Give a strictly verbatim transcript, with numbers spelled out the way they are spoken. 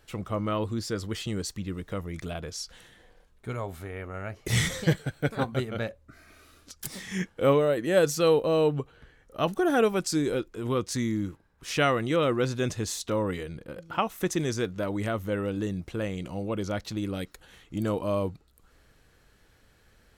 From Carmel, who says, wishing you a speedy recovery, Gladys. Good old Vera, eh? Can't beat a bit. All right, yeah. So um, I'm gonna head over to uh, well to Sharon. You're a resident historian. Uh, how fitting is it that we have Vera Lynn playing on what is actually like, you know, uh,